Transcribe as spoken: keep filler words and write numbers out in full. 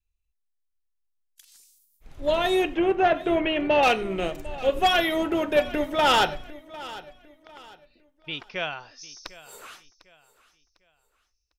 Why you do that to me, man? Why you do that to Vlad? Because.